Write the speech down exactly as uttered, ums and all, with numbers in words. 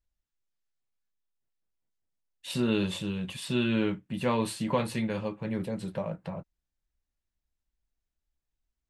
是是，就是比较习惯性的和朋友这样子打打